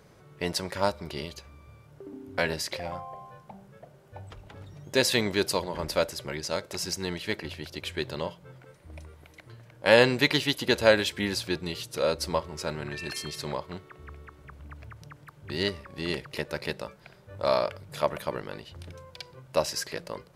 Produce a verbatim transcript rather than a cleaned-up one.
Wenn es um Karten geht. Alles klar. Deswegen wird es auch noch ein zweites Mal gesagt. Das ist nämlich wirklich wichtig später noch. Ein wirklich wichtiger Teil des Spiels wird nicht äh, zu machen sein, wenn wir es jetzt nicht so machen. Weh, weh, Kletter, Kletter. Äh, Krabbel, Krabbel meine ich. Das ist Klettern.